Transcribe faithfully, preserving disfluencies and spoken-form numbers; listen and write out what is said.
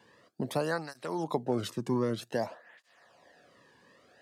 Mutta se on jännä, että ulkopuolista tulee sitä